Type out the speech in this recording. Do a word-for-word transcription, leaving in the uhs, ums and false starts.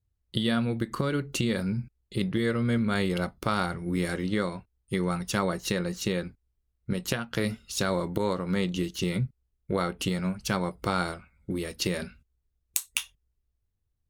Yamo bikodo tyen I dwero me mail apar wi aryo I wang cawa acel acel, me cakke cawa aboro me odiechieng wa otieno cawa apar wi acel.